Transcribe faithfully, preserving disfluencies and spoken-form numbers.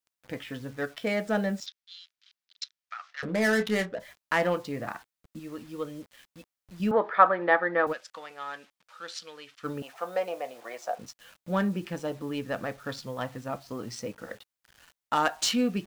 pictures of their kids on Instagram, about their marriages. I don't do that. You, you will, you will probably never know what's going on personally for me for many, many reasons. One, because I believe that my personal life is absolutely sacred. Uh, two, because